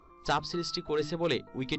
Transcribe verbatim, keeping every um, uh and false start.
চাপ সৃষ্টি করেছে বলে উইকেট